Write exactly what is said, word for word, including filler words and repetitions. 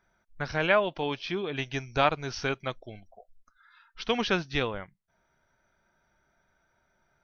На халяву получил легендарный сет на кунку. Что мы сейчас делаем?